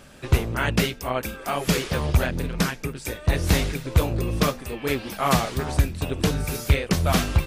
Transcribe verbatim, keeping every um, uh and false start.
My day party, our way of rapping the mic, represent S A, cause we don't give a fuck the way we are. Represent to the fullest of ghetto thought.